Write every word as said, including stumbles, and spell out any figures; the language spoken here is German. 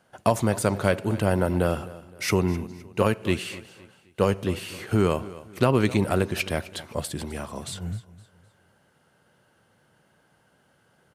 Aufmerksamkeit untereinander schon deutlich, deutlich höher. Ich glaube, wir gehen alle gestärkt aus diesem Jahr raus.